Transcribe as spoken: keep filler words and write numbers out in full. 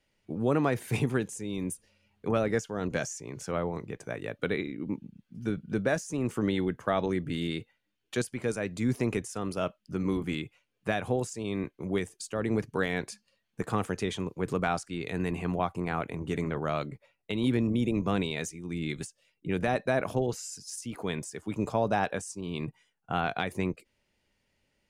One of my favorite scenes, well, I guess we're on best scene, so I won't get to that yet. But it, the the best scene for me would probably be, just because I do think it sums up the movie, that whole scene with starting with Brandt, the confrontation with Lebowski, and then him walking out and getting the rug, and even meeting Bunny as he leaves. You know, that that whole s- sequence, if we can call that a scene, uh, I think